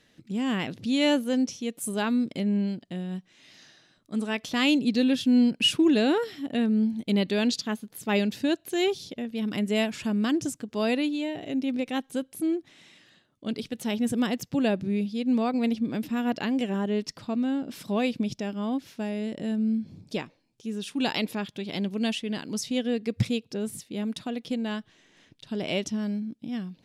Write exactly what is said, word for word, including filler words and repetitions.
Ja, wir sind hier zusammen in äh, unserer kleinen idyllischen Schule ähm, in der Dörnstraße zweiundvierzig. Äh, wir haben ein sehr charmantes Gebäude hier, in dem wir gerade sitzen. Und ich bezeichne es immer als Bullabü. Jeden Morgen, wenn ich mit meinem Fahrrad angeradelt komme, freue ich mich darauf, weil ähm, ja, diese Schule einfach durch eine wunderschöne Atmosphäre geprägt ist. Wir haben tolle Kinder, tolle Eltern. Ja,